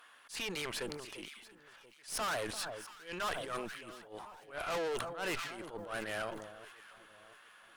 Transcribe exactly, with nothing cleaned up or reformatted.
Senior citizens. Besides, we're not young people, we're old, married people by now.